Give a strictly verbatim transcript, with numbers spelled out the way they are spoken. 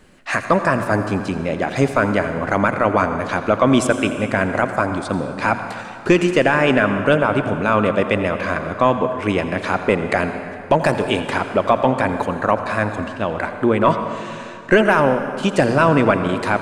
หากต้องการฟังจริงๆเนี่ยอยากให้ฟังอย่างระมัดระวังนะครับแล้วก็มีสติในการรับฟังอยู่เสมอครับเพื่อที่จะได้นำเรื่องราวที่ผมเล่าเนี่ยไปเป็นแนวทางแล้วก็บทเรียนนะครับเป็นการป้องกันตัวเองครับแล้วก็ป้องกันคนรอบข้างคนที่เรารักด้วยเนาะเรื่องราวที่จะเล่าในวันนี้ครับ